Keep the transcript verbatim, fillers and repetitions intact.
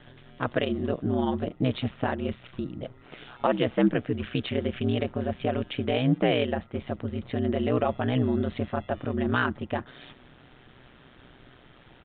aprendo nuove necessarie sfide. Oggi è sempre più difficile definire cosa sia l'Occidente e la stessa posizione dell'Europa nel mondo si è fatta problematica.